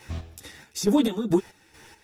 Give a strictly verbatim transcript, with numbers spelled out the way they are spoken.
Сегодня мы будем